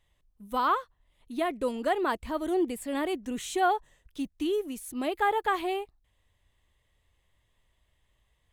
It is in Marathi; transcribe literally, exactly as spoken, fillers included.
व्वा! या डोंगरमाथ्यावरून दिसणारे दृश्य किती विस्मयकारक आहे!